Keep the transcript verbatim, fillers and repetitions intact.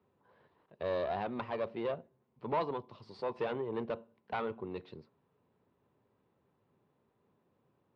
آه، اهم حاجه فيها في معظم التخصصات يعني ان انت بتعمل كونكشنز.